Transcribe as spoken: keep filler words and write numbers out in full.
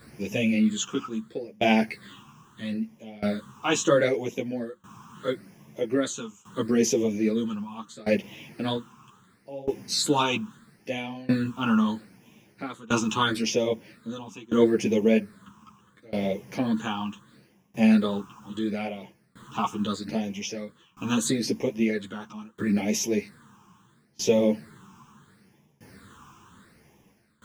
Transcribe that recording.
the thing, and you just quickly pull it back. And uh, I start out with a more uh, aggressive abrasive of the aluminum oxide, and I'll I'll slide down, I don't know, half a dozen times or so, and then I'll take it over to the red uh, compound, and I'll I'll do that a half a dozen times or so, and that seems to put the edge back on it pretty nicely. So